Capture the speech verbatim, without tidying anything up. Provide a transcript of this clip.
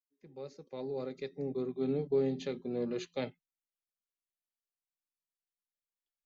Аларды басып алуу аракетин көргөнү боюнча күнөөлөшкөн.